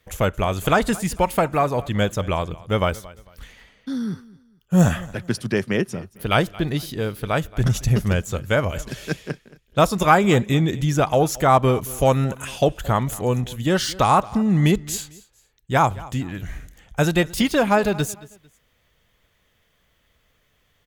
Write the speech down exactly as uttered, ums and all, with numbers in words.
Spotfight-Blase. Vielleicht ist die Spotfight-Blase auch die Melzer-Blase. Wer weiß. Vielleicht bist du Dave Meltzer. Vielleicht bin ich, äh, vielleicht bin ich Dave Meltzer. Wer weiß. Lass uns reingehen in diese Ausgabe von Hauptkampf. Und wir starten mit, ja, die, also der Titelhalter des